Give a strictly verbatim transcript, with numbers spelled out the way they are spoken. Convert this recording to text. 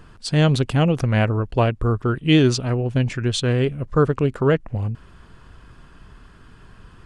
Sam's account of the matter, replied Perker, is, I will venture to say, a perfectly correct one.